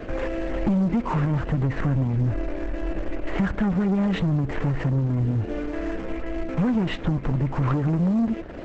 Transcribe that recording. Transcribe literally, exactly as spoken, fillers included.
Une découverte de soi-même. Certains voyages nous mettent face à nous-mêmes. Voyage-t-on pour découvrir le monde